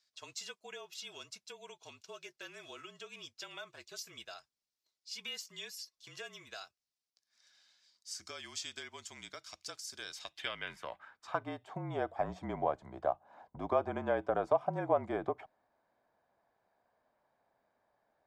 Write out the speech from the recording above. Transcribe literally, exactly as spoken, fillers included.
정치적 고려 없이 원칙적으로 검토하겠다는 원론적인 입장만 밝혔습니다. 씨비에스 뉴스 김재환입니다. 스가 요시히데 일본 총리가 갑작스레 사퇴하면서 차기 총리에 관심이 모아집니다. 누가 되느냐에 따라서 한일 관계에도